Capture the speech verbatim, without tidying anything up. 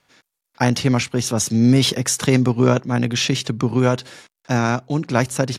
ein Thema sprichst, was mich extrem berührt, meine Geschichte berührt äh, und gleichzeitig